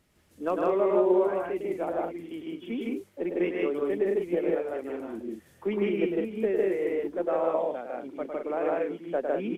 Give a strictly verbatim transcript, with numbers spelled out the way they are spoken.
Il nostro lavoro è anche dei dati fisici, ripeto, i tentativi di. Quindi le piste da Osta, in particolare la pista D,